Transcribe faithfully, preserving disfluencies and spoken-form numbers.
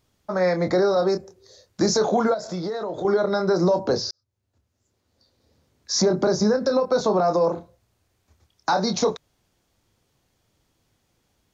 Mi querido David, dice Julio Astillero, Julio Hernández López. Si el presidente López Obrador ha dicho que